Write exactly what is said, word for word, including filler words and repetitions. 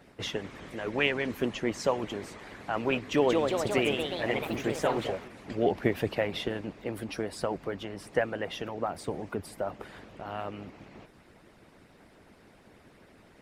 You know, we're infantry soldiers, and we joined, joined to, to be, be an infantry soldier. Water purification, infantry assault bridges, demolition, all that sort of good stuff. Um,